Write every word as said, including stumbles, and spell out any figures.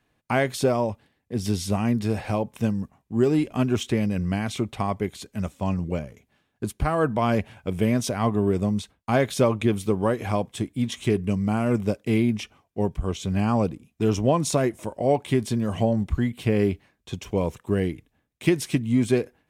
I X L is designed to help them really understand and master topics in a fun way. It's powered by advanced algorithms. I X L gives the right help to each kid, no matter the age or personality. There's one site for all kids in your home pre-K to twelfth grade. Kids could use it